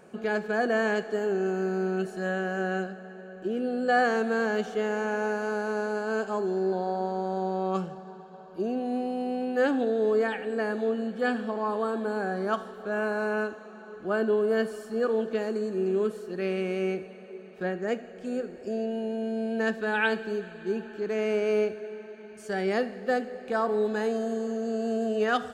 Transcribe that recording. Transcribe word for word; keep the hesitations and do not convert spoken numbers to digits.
فلا تنسى إلا ما شاء الله إنه يعلم الجهر وما يخفى ونيسرك لليسر فذكر إن نفعت الذكر سيذكر من يخفى